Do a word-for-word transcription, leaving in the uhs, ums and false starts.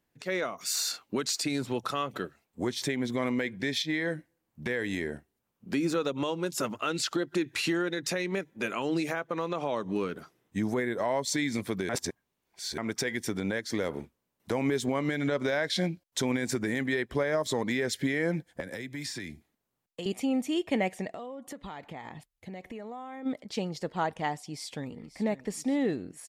Chaos. Which teams will conquer? Which team is going to make this year their year? These are the moments of unscripted, pure entertainment that only happen on the hardwood. You've waited all season for this. It's time to take it to the next level. Don't miss one minute of the action. Tune into the N B A playoffs on E S P N and A B C. A T and T connects an ode to podcast. Connect the alarm, change the podcast you stream. Connect the snooze,